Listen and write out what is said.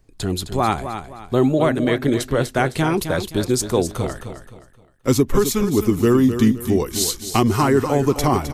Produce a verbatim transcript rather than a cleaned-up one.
Terms apply. Learn more at american express dot com slash business gold card. As a person with a very deep voice, I'm hired all the time